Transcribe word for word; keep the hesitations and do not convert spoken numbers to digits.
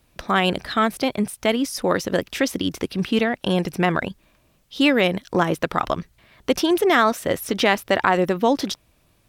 supplying a constant and steady source of electricity to the computer and its memory. Herein lies the problem. The team's analysis suggests that either the voltage